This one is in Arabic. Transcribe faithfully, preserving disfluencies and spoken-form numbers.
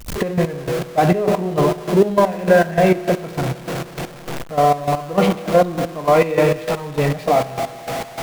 ترم بعد كده كورونا كورونا الى نهايه ثالثه سنه، فما عندناش الحياه الطبيعيه يعني مش هنعمل زي الناس العاديه.